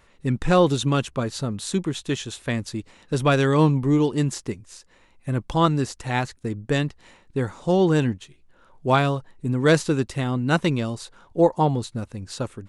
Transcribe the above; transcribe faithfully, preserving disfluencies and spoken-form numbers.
impelled as much by some superstitious fancy as by their own brutal instincts, and upon this task they bent their whole energy, while in the rest of the town nothing else, or almost nothing, suffered.